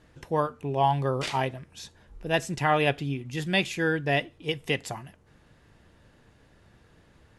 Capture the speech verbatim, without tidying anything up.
support longer items, but that's entirely up to you. Just make sure that it fits on it.